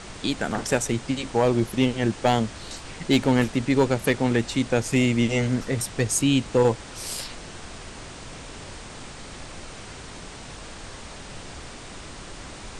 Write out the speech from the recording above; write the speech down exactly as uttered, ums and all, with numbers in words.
no sé, aceitico o algo, y fríen el pan. Y con el típico café con lechita así, bien espesito.